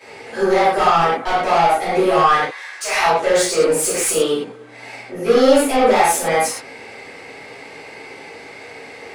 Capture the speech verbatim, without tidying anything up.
who have gone above and beyond to help their students succeed. These investments